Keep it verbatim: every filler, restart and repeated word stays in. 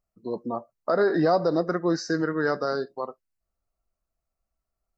तो अपना, अरे याद है ना तेरे को, इससे मेरे को याद आया एक बार।